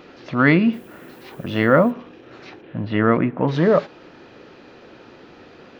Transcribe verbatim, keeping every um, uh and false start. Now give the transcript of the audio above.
three, or zero, and zero equals zero.